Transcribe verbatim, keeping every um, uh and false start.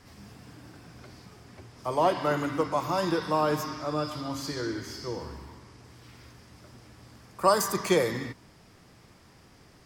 A light moment, but behind it lies a much more serious story. Christ the King